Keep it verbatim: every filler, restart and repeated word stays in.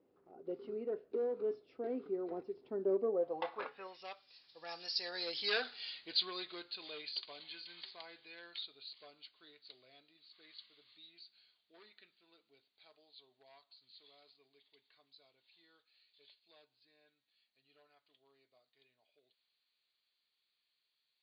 uh, that you either fill this tray here once it's turned over where the liquid fills up around this area here. It's really good to lay sponges inside there so the sponge creates a landing space for the bees. Or you can fill it with pebbles or rocks, and so as the liquid comes out of here, it floods in, and you don't have to worry about getting a whole